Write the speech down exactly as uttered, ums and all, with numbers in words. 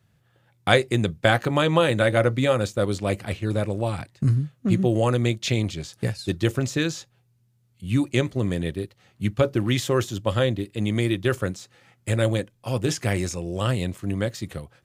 I, in the back of my mind, I got to be honest, I was like, I hear that a lot. Mm-hmm. People mm-hmm. want to make changes. Yes. The difference is you implemented it, you put the resources behind it, and you made a difference. And I went, oh, this guy is a lion for New Mexico.